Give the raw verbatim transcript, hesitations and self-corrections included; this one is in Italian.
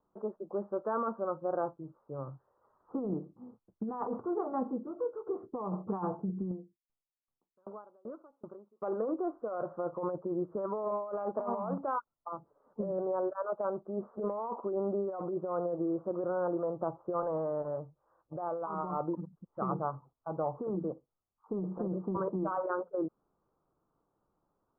Che su questo tema sono ferratissima. Sì, ma scusa, innanzitutto tu che sport pratichi? Ma guarda, io faccio principalmente surf, come ti dicevo l'altra Ah, volta, eh, sì. mi alleno tantissimo, quindi ho bisogno di seguire un'alimentazione Ad bella hoc, sì, bilanciata, ad hoc, sì, sì, sì, sì, perché sì, come sì. sai anche